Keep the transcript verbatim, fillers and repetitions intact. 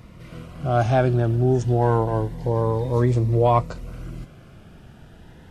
uh, having them move more or, or, or even walk